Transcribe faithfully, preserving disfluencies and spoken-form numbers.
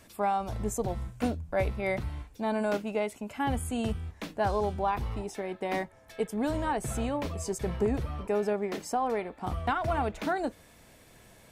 from this little boot right here. And I don't know if you guys can kind of see that little black piece right there. It's really not a seal, it's just a boot that goes over your accelerator pump. Not when I would turn the